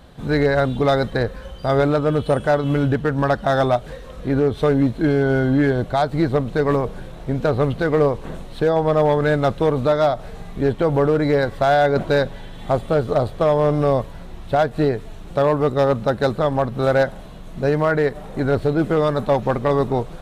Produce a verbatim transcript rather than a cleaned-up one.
ಅನುಕೂಲ ಆಗುತ್ತೆ. ನಾವೆಲ್ಲದನ್ನು ಸರ್ಕಾರದ ಮೇಲೆ ಡಿಪೆಂಡ್ ಮಾಡೋಕ್ಕಾಗಲ್ಲ. ಇದು ಸ ಖಾಸಗಿ ಸಂಸ್ಥೆಗಳು, ಇಂಥ ಸಂಸ್ಥೆಗಳು ಸೇವಾ ಮನೋಭಾವನೆಯನ್ನು ತೋರಿಸಿದಾಗ ಎಷ್ಟೋ ಬಡವರಿಗೆ ಸಹಾಯ ಆಗುತ್ತೆ. ಹಸ್ತ ಹಸ್ತವನ್ನು ಚಾಚಿ ತಗೊಳ್ಬೇಕಾಗಂಥ ಕೆಲಸ ಮಾಡ್ತಿದ್ದಾರೆ. ದಯಮಾಡಿ ಇದರ ಸದುಪಯೋಗವನ್ನು ತಾವು ಪಡ್ಕೊಳ್ಬೇಕು.